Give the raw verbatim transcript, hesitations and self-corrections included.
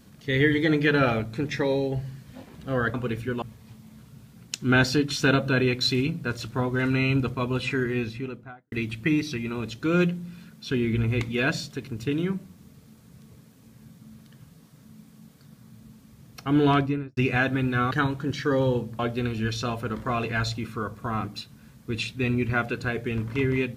Okay, here you're gonna get a control, or but if you're message setup.exe. That's the program name. The publisher is Hewlett Packard H P, so you know it's good. So you're gonna hit yes to continue. I'm logged in as the admin now. Account control, logged in as yourself. It'll probably ask you for a prompt, which then you'd have to type in period